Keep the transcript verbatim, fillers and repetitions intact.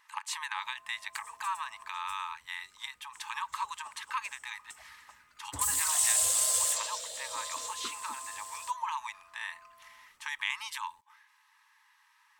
아침에 나갈 때 이제 깜깜하니까 얘, 이게 좀 저녁하고 좀 착각이 될 때가 있는데 저번에 제가 이제 뭐 저녁 때가 여섯 시인가 하는데 제가 운동을 하고 있는데 저희 매니저